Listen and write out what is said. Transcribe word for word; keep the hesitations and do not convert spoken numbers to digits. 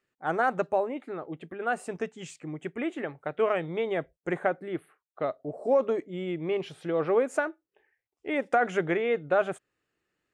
она дополнительно утеплена синтетическим утеплителем, который менее прихотлив к уходу и меньше слеживается, и также греет даже